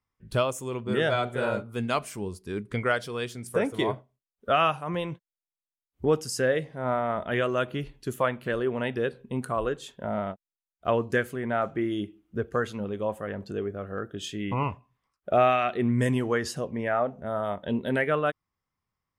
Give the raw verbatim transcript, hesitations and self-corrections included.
Tell us a little bit yeah, about the, the nuptials, dude. Congratulations, first Thank of you. all. Uh, I mean, what to say? Uh, I got lucky to find Kelly when I did in college. Uh, I will definitely not be the person or the golfer I am today without her, because she, mm. uh, in many ways, helped me out. Uh, and, and I got lucky.